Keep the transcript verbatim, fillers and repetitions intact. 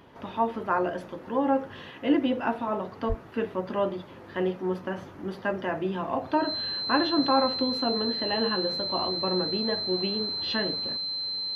تحافظ على استقرارك اللي بيبقى في علاقتك في الفترة دي. خليك مستمتع بيها اكتر علشان تعرف توصل من خلالها لثقة اكبر ما بينك وبين شريكك.